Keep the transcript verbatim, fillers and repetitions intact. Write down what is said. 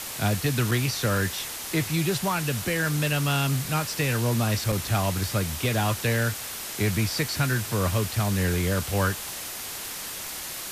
uh, did the research. If you just wanted to bare minimum, not stay in a real nice hotel, but just like get out there, it'd be six hundred dollars for a hotel near the airport.